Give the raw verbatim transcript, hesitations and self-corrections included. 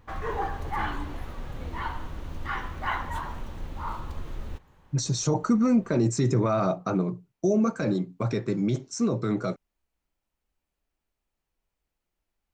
食文化については、あの、大まかに分けてみっつの文化